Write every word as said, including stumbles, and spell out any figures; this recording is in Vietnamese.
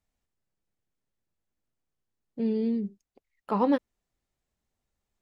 Ừ, có mà.